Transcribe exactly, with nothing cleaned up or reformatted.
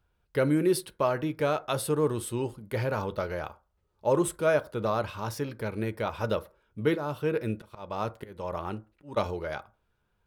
Communist party کا اثر و رسوخ گہرا ہوتا گیا اور اس کا اقتدار حاصل کرنے کا ہدف بالآخر انتخابات کے دوران پورا ہو گیا۔